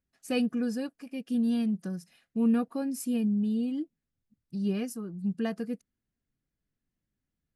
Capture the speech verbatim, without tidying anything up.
O sea, incluso que, que quinientos, uno con cien mil y eso, un plato que